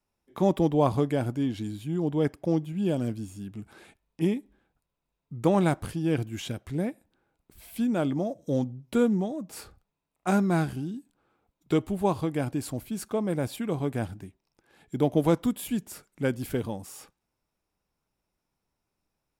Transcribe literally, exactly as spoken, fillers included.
Quand on doit regarder Jésus, on doit être conduit à l'invisible. Et dans la prière du chapelet, finalement, on demande à Marie de pouvoir regarder son fils comme elle a su le regarder. Et donc, on voit tout de suite la différence.